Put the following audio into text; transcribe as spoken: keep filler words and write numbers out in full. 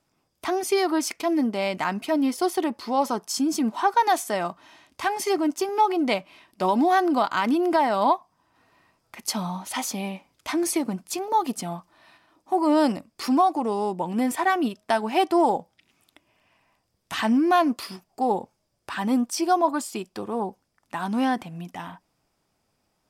탕수육을 시켰는데 남편이 소스를 부어서 진심 화가 났어요. 탕수육은 찍먹인데 너무한 거 아닌가요? 그쵸, 사실 탕수육은 찍먹이죠. 혹은 부먹으로 먹는 사람이 있다고 해도 반만 붓고 반은 찍어 먹을 수 있도록 나눠야 됩니다.